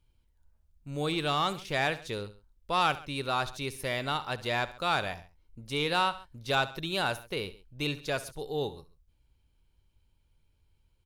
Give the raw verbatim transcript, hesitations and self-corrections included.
मोइरांग शैह्‌र च भारती राश्ट्री सैना अजैबघर ऐ, जेह्‌ड़ा जात्तरियें आस्तै दिलचस्प होग।